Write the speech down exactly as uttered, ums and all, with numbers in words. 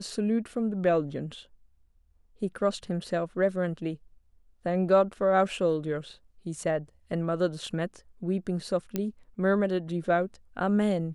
A salute from the Belgians. He crossed himself reverently. "Thank God for our soldiers," he said, and Mother De Smet, weeping softly, murmured a devout Amen.